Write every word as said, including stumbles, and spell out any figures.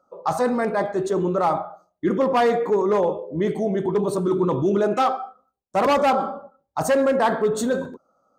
assignment act తెచ్చే ముందర ఇడుపులపాయలో మీకు మీ కుటుంబ సభ్యులకు ఉన్న భూములు ఎంత, తర్వాత అసైన్మెంట్ యాక్ట్ వచ్చిన